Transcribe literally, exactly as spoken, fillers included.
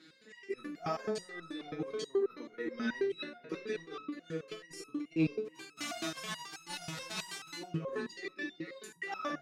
If God turns them over to a reprobate mind, He'll put them in a place of ignorance. Who are rejected, God